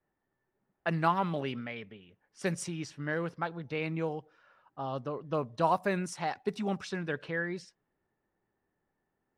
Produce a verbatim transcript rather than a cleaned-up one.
anomaly, maybe, since he's familiar with Mike McDaniel. Uh, the, the Dolphins had fifty-one percent of their carries